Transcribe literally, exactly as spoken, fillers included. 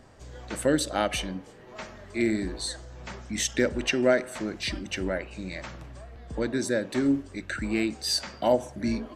The first option is you step with your right foot, shoot with your right hand. What does that do? It creates offbeat